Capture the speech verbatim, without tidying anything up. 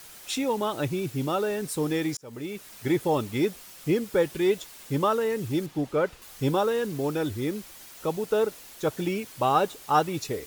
પક્ષીઓમાં અહીં હિમાલયન સોનેરી સબળી, ગ્રીફોન ગીધ, હિમ પેટ્રિજ, હિમાલયન હિમ કુકટ, Himalayan Monel હિમ, કબૂતર, ચકલી, બાજ આદિ છે.